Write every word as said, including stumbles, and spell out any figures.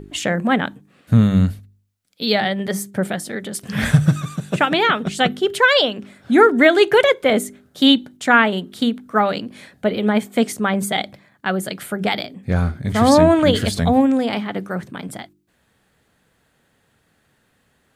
Sure, why not? Hmm. Yeah, and this professor just shot me down. She's like, keep trying. You're really good at this. Keep trying. Keep growing. But in my fixed mindset, I was like, forget it. Yeah, interesting. If only, interesting. If only I had a growth mindset.